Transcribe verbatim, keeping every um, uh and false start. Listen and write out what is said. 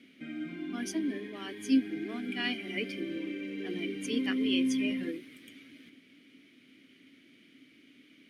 外甥女話知援安街係喺屯門，但係唔知搭乜嘢車去。